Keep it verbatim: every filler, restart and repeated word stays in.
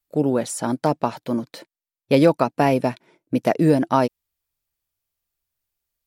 kuluessa on tapahtunut, ja joka päivä, mitä yön aikana